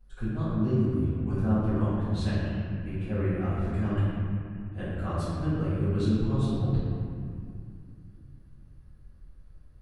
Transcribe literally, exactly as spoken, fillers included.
could not legally, without their own consent, be carried out of the county, and consequently it was impossible